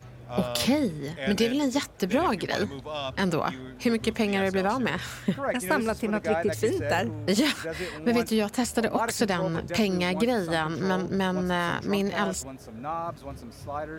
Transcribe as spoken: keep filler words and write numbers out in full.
Okej, men det är väl en jättebra grej ändå. Hur mycket pengar har du blivit av med? Jag samlat till något riktigt fint där. Ja, men vet du, jag testade också den pengagrejen. Men, men min äldsta...